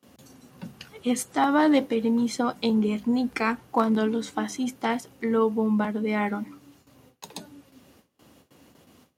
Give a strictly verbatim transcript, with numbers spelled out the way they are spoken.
Estaba de permiso en Guernica cuando los fascistas lo bombardearon.